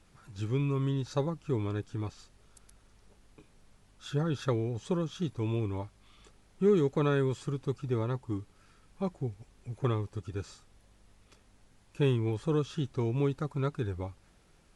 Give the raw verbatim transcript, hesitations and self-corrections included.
自分の身に裁きを招きます。支配者を恐ろしいと思うのは、良い行いをするときではなく、悪を行うときです。権威を恐ろしいと思いたくなければ、